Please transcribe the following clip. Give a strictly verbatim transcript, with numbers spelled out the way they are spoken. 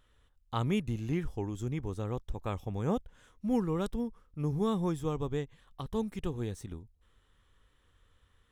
আমি দিল্লীৰ সৰোজনী বজাৰত থকাৰ সময়ত মোৰ ল'ৰাটো নোহোৱা হৈ যোৱাৰ বাবে আতংকিত হৈ আছিলোঁ।